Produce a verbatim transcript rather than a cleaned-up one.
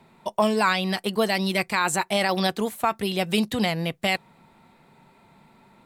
online e guadagni da casa. Era una truffa, aprile a ventunenne per